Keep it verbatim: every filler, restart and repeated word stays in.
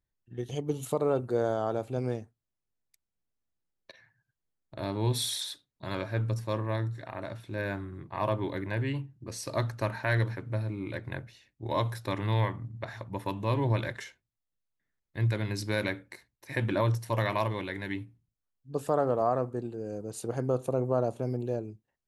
بتحب تتفرج آه، على افلام ايه؟ أه بص، انا بحب اتفرج على افلام عربي واجنبي، بس اكتر حاجة بحبها الاجنبي. واكتر نوع بح- بفضله هو الاكشن. انت بالنسبة لك تحب الاول تتفرج على عربي ولا اجنبي؟ بتفرج على عربي ال- بس بحب اتفرج بقى على افلام اللي هي